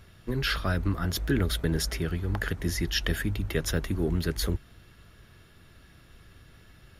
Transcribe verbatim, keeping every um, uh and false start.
In Schreiben ans Bildungsministerium kritisiert Steffi die derzeitige Umsetzung.